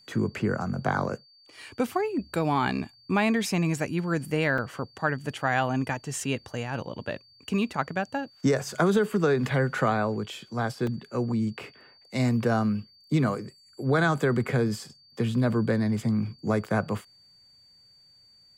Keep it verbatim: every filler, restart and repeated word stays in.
to appear on the ballot. Before you go on, my understanding is that you were there for part of the trial and got to see it play out a little bit. Can you talk about that? Yes, I was there for the entire trial, which lasted a week. And, um, you know, went out there because there's never been anything like that before.